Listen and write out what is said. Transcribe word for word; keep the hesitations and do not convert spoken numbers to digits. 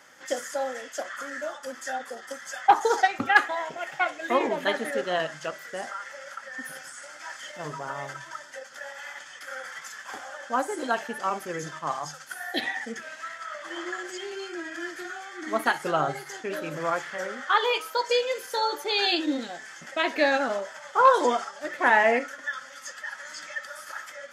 Oh my god, I can't believe oh, that. Oh, let's just do the jump step. Oh wow. Why does it look like his arms are in half? What's that glove? Who's he, Mariah Carey? Alex, stop being insulting! Bad girl. Oh, okay.